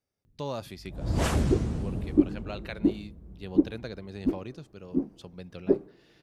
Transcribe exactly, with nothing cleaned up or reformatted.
Todas físicas. Porque, por ejemplo, al Carney llevo treinta, que también es de mis favoritos, pero son veinte online.